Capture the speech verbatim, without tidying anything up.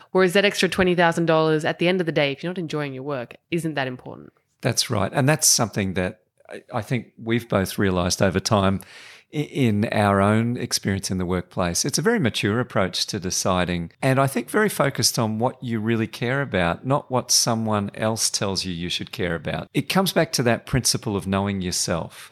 Whereas that extra twenty thousand dollars at the end of the day, if you're not enjoying your work, isn't that important. That's right. And that's something that I think we've both realised over time in our own experience in the workplace. It's a very mature approach to deciding, and I think very focused on what you really care about, not what someone else tells you you should care about. It comes back to that principle of knowing yourself.